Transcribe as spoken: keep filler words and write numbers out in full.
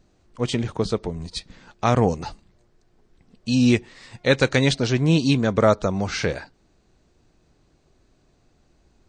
Очень легко запомнить. Аарон. И это, конечно же, не имя брата Моше.